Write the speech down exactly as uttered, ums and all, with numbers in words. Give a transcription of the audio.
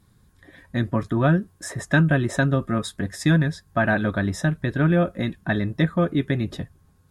En Portugal se están realizando prospecciones para localizar petróleo en Alentejo y Peniche.